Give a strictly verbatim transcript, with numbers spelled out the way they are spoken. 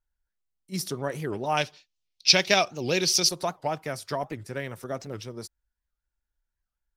Eastern right here live. Check out the latest Sisal Talk podcast dropping today. And I forgot to mention this.